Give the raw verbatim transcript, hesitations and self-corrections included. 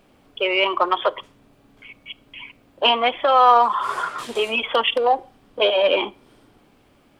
que viven con nosotros. En eso diviso yo eh,